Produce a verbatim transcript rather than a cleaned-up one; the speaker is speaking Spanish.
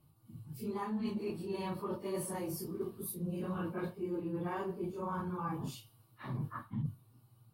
Finalmente, Guilherme Forteza y su grupo se unieron al Partido Liberal de Joan March.